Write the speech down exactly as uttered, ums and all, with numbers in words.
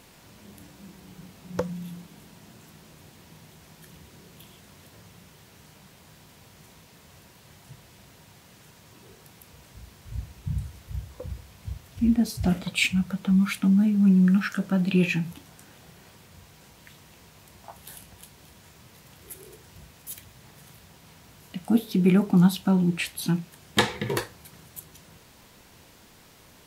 И достаточно, потому что мы его немножко подрежем. Такой стебелек у нас получится.